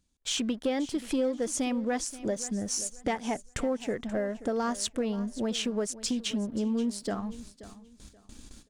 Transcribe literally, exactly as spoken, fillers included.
She began to feel the same restlessness that had tortured her the last spring when she was teaching in Moonstone.